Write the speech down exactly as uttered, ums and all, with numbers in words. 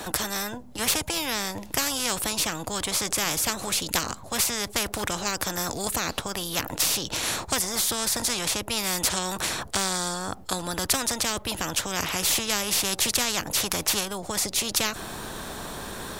可能有些病人刚刚也有分享过，就是在上呼吸道或是肺部的话，可能无法脱离氧气，或者是说，甚至有些病人从呃我们的重症加护病房出来，还需要一些居家氧气的介入，或是居家